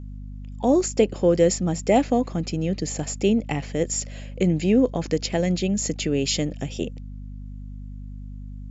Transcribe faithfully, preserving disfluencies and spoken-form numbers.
All stakeholders must therefore continue to sustain efforts in view of the challenging situation ahead.